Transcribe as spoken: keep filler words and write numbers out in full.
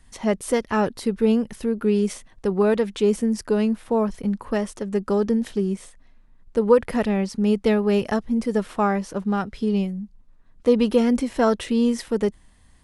had set out to bring through Greece the word of Jason's going forth in quest of the golden fleece, the woodcutters made their way up into the forests of Mount Pelion. They began to fell trees for the